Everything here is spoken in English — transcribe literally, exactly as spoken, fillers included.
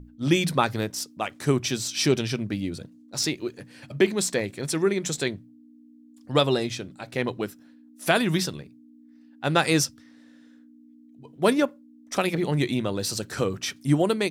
lead magnets that coaches should and shouldn't be using. I see a big mistake, and it's a really interesting revelation I came up with fairly recently, and that is when you're trying to get people on your email list as a coach, you want to make